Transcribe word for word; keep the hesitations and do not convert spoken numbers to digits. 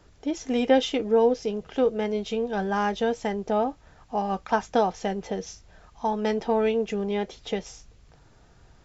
these leadership roles include managing a larger centre or a cluster of centres or mentoring junior teachers